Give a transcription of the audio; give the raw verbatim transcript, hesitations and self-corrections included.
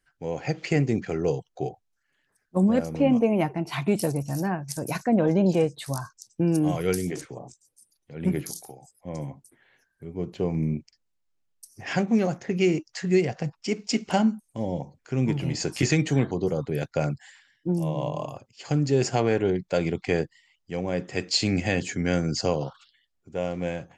뭐 해피엔딩 별로 없고 너무 그다음에 막 해피엔딩은 약간 자기적이잖아. 그래서 약간 열린 게 좋아. 음, 어, 열린 게 좋아. 열린 게 음, 좋고 어 그리고 좀 한국 영화 특이 특유의 약간 찝찝함 어 그런 게 좀 있어. 기생충을 알겠지. 보더라도 약간 음, 어 현재 사회를 딱 이렇게 영화에 대칭해 주면서 그다음에